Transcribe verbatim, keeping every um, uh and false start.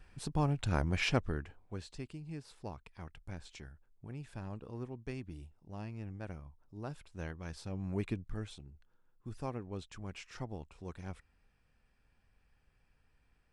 Once upon a time a shepherd was taking his flock out to pasture, when he found a little baby lying in a meadow, left there by some wicked person, who thought it was too much trouble to look after.